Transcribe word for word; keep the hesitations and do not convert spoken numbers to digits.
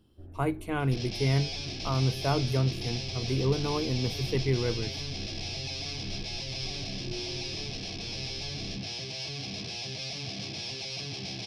Pike County began on the south junction of the Illinois and Mississippi rivers.